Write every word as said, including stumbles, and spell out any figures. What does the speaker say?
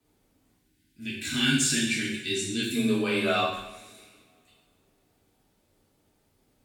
The concentric is lifting the weight up.